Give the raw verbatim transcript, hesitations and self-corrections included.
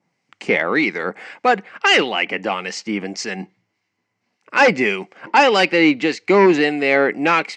care either, but I like Adonis Stevenson. I do. I like that he just goes in there, knocks